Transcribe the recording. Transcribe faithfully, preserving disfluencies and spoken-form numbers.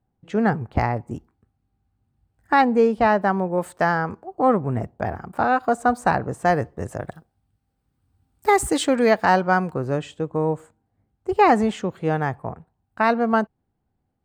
جونم کردی. خنده‌ای کردم و گفتم قربونت برم، فقط خواستم سر به سرت بذارم. دستش رو روی قلبم گذاشت و گفت دیگه از این شوخیا نکن. قلب من